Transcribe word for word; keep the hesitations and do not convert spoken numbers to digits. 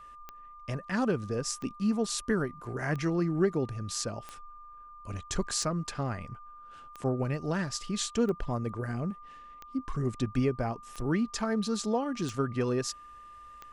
And out of this the evil spirit gradually wriggled himself. But it took some time, for when at last he stood upon the ground, he proved to be about three times as large as Virgilius,